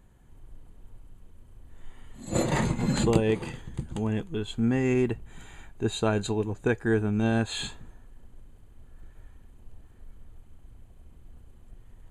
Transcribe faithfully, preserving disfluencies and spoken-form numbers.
Looks like when it was made, this side's a little thicker than this.